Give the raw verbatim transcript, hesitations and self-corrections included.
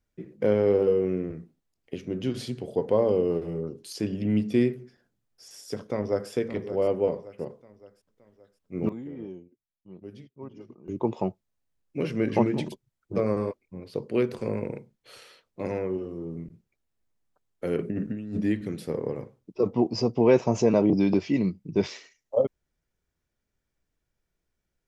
Euh, et je me dis aussi, pourquoi pas, euh, c'est limiter certains accès qu'elle pourrait avoir, tu vois. Donc, Oui, euh, euh, mm. je me dis, Oui, je, je comprends. moi, je me, je me dis Franchement, que mm. un- ça pourrait être un, un, euh, euh, une une idée comme ça, voilà. ça, pour- ça pourrait être un scénario de, de film. De...